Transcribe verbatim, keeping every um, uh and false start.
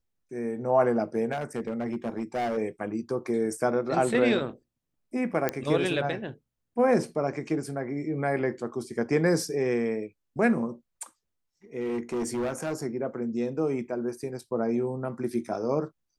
eh, no vale la pena, sería una guitarrita de palito que estar ¿En alrededor. serio? ¿Y para qué ¿No quieres vale la una, pena? pues, para qué quieres una, gui- una electroacústica? Tienes, eh, bueno, eh, que si vas a seguir aprendiendo y tal vez tienes por ahí un amplificador,